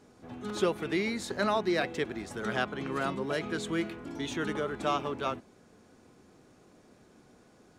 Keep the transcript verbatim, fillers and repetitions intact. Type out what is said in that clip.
So for these and all the activities that are happening around the lake this week, be sure to go to Tahoe dot com.